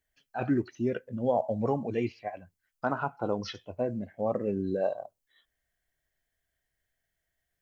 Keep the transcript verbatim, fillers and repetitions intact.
قابله كتير ان هو عمرهم قليل فعلا. فانا حتى لو مش هستفاد من حوار